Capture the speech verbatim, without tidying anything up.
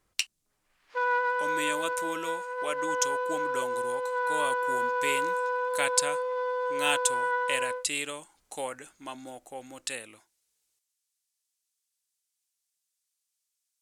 Omiyowa thuolo waduto kuom dongruok koa kuom piny kata ng'ato e ratiro kod mamoko motelo.